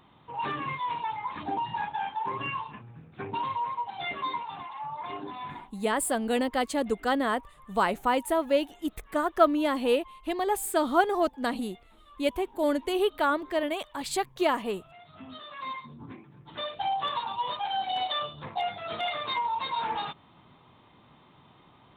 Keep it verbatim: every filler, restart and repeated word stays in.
या संगणकाच्या दुकानात वाय-फायचा वेग इतका कमी आहे हे मला सहन होत नाही. येथे कोणतेही काम करणे अशक्य आहे.